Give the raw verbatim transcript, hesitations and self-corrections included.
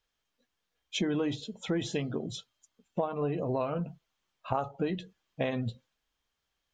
She released three singles: "Finally Alone", "Heartbeat", and